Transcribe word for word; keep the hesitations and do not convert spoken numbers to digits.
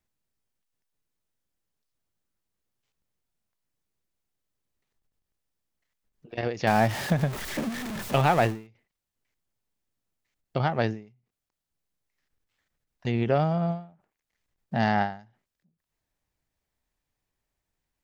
Ghê vậy trời. Ông hát bài gì? Ông hát bài gì? Thì đó. À,